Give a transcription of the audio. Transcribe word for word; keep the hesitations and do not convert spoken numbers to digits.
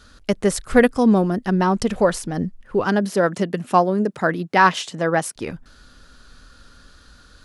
At this critical moment, a mounted horseman, who unobserved had been following the party, dashed to their rescue.